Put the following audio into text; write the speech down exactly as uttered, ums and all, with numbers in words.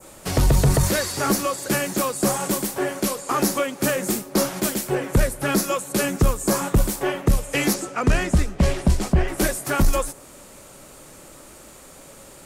FaceTime Los Angeles, I'm going crazy. FaceTime Los Angeles, it's amazing. FaceTime Los